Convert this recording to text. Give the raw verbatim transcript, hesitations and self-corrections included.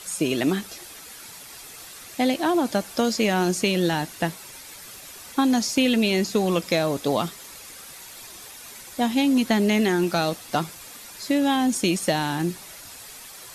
silmät. Eli aloita tosiaan sillä, että anna silmien sulkeutua ja hengitä nenän kautta syvään sisään